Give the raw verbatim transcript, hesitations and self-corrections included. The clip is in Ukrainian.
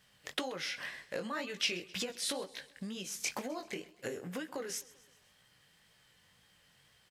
Тож, маючи п'ятсот місць квоти, використати